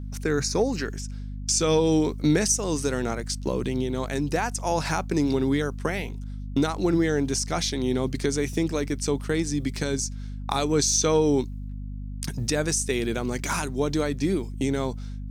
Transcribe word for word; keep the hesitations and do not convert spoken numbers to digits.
their soldiers. So missiles that are not exploding, you know, and that's all happening when we are praying, not when we are in discussion, you know, because I think like it's so crazy because I was so devastated. I'm like, God, what do I do? You know,